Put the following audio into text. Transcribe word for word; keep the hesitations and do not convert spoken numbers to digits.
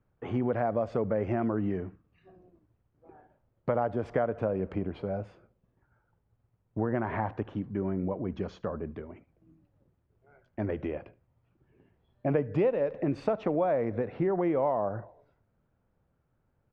he would have us obey him or you. But I just got to tell you, Peter says, we're going to have to keep doing what we just started doing. And they did. And they did it in such a way that here we are,